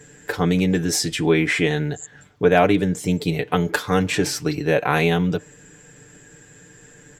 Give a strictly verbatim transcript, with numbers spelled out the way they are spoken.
coming into this situation without even thinking it unconsciously that I am the